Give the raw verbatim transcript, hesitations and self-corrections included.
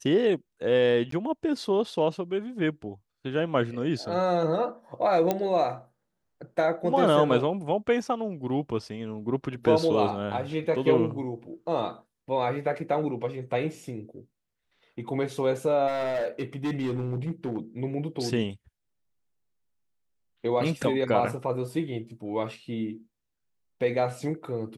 ser é, de uma pessoa só sobreviver, pô. Você já imaginou isso? Aham. Olha, vamos lá. Tá Uma não, mas acontecendo. vamos, vamos pensar num grupo, assim, num grupo de Vamos pessoas, lá. A né? gente aqui é um Todo. grupo. Ah, bom, a gente aqui tá um grupo, a gente tá em cinco. E começou essa epidemia no mundo em todo, no mundo todo. Sim. Eu acho que Então, seria cara. massa fazer o seguinte, tipo, eu acho que pegasse um canto